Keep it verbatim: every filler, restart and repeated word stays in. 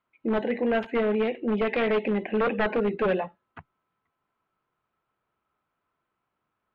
Immatrikulazio horiek milaka eraikin eta lur batu dituela.